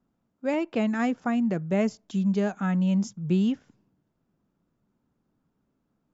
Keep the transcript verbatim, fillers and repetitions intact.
where can I find the best ginger onions beef